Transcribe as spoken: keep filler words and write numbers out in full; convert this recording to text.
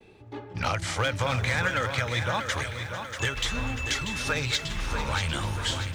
Not Fred Von Cannon or Kelly Daughtry. They're two two-faced rhinos.